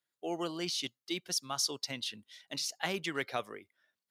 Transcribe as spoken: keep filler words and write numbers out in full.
or release your deepest muscle tension and just aid your recovery.